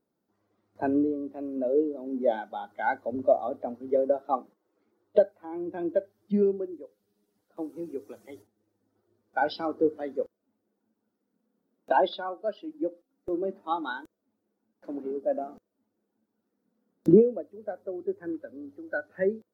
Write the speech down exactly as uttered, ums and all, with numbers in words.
thanh niên thanh nữ, ông già bà cả cũng có ở trong cái giới đó không? Trách than than trách chưa minh dục, không hiểu dục là cái gì. Tại sao tôi phải dục? Tại sao có sự dục tôi mới thỏa mãn? Không hiểu cái đó. Nếu mà chúng ta tu tới thanh tịnh, chúng ta thấy